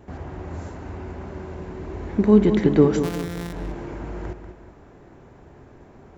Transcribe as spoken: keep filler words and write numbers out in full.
будет ли дождь